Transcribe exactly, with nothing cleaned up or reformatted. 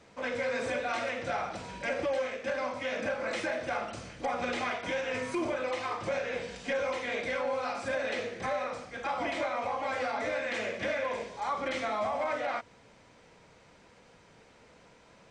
Hay que descer la recta, esto es de lo que representa. Cuando el mic quiere, sube los amperes. Que lo que quiero hacer es África, vamos allá, viene, África, vamos allá.